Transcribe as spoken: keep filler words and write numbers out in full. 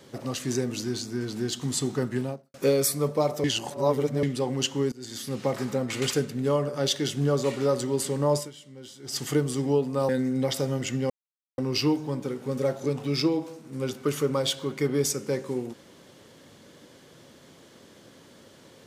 que nós fizemos desde, desde, desde que começou o campeonato. A segunda parte, vimos algumas coisas e a segunda parte entramos bastante melhor. Acho que as melhores oportunidades de golo são nossas, mas sofremos o golo, não, nós estávamos melhor no jogo, contra, contra a corrente do jogo, mas depois foi mais com a cabeça até com o...